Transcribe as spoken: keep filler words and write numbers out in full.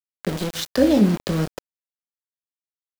Господи, что я не тот?